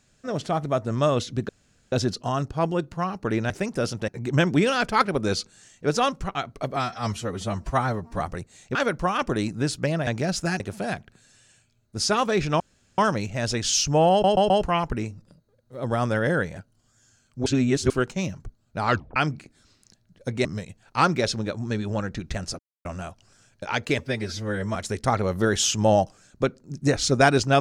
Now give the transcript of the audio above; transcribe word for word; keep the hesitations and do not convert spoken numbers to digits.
that was talked about the most because it's on public property, and I think doesn't take, remember, you and I have talked about this. If it's on, uh, I'm sorry, it was on private property. If private property, this ban, I guess that take effect. The Salvation Army has a small property around their area, which they used for a camp. Now, I'm again, me, I'm guessing we got maybe one or two tents up. I don't know. I can't think it's very much. They talked about very small, but yes. So that is another.